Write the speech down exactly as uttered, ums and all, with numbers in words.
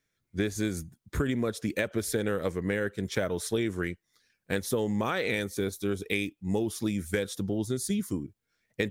This is pretty much the epicenter of American chattel slavery. And so my ancestors ate mostly vegetables and seafood. And